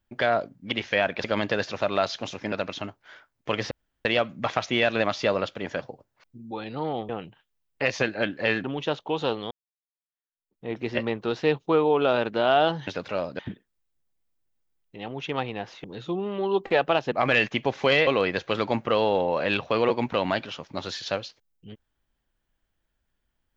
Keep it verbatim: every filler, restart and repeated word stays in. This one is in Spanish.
grifear, que es básicamente destrozar las construcciones de otra persona. Porque sería va a fastidiarle demasiado la experiencia de juego. Bueno, es el, el, el... muchas cosas, ¿no? El que se inventó eh, ese juego, la verdad, es de otro... tenía mucha imaginación. Es un mundo que da para hacer. A ver, el tipo fue solo y después lo compró, el juego lo compró Microsoft, no sé si sabes.